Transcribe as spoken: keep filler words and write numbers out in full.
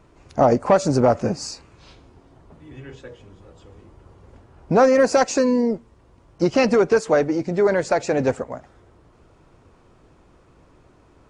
All right, questions about this? The intersection is not so neat. No, the intersection, you can't do it this way, but you can do intersection a different way.